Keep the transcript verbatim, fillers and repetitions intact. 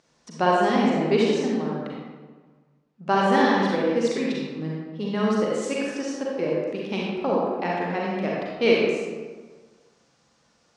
Bazin is ambitious and learned. Bazin has read history, gentlemen. He knows that Sixtus the Fifth became Pope after having kept his.